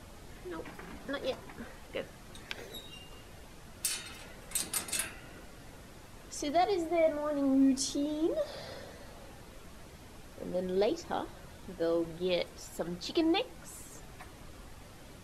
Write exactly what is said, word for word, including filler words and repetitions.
Nope, not yet. Go. So that is their morning routine. And then later, they'll get some chicken necks